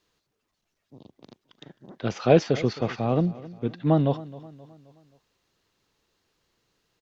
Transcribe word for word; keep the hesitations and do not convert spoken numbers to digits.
Das Reißverschlussverfahren wird immer noch